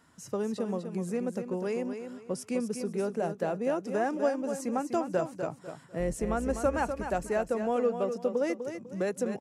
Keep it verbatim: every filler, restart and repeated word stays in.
ספרים שמרגיזים את הקוראים עוסקים בסוגיות להט"ביות, והם רואים בזה סימן טוב דווקא, סימן משמח, כי תעשיית המו"לות בארצות הברית בעצם